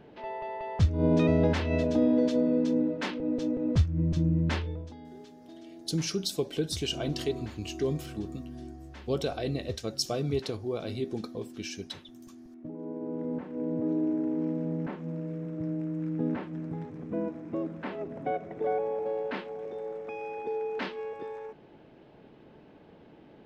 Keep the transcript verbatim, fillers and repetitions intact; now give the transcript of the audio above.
Zum Schutz vor plötzlich eintretenden Sturmfluten wurde eine etwa zwei Meter hohe Erhebung aufgeschüttet.